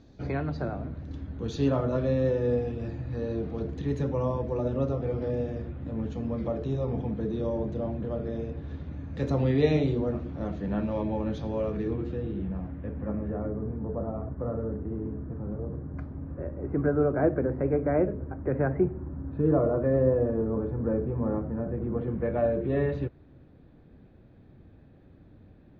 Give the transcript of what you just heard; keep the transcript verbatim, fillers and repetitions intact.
Al final no se ha dado, ¿no? Pues sí, la verdad que eh, pues triste por la, por la derrota. Creo que hemos hecho un buen partido, hemos competido contra un rival que, que está muy bien y bueno, al final nos vamos con el sabor agridulce y nada, esperando ya el domingo para, para revertir esta derrota. Eh, siempre es duro caer, pero si hay que caer, que sea así. Sí, la verdad que lo que siempre decimos, al final este equipo siempre cae de pie.